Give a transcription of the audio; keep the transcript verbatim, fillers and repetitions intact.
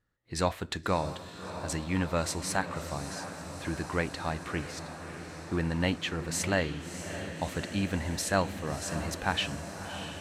is offered to God as a universal sacrifice through the great high priest, who in the nature of a slave offered even himself for us in his passion,